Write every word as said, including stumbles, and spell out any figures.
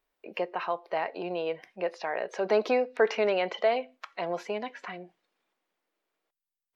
get the help that you need and get started. So thank you for tuning in today, and we'll see you next time.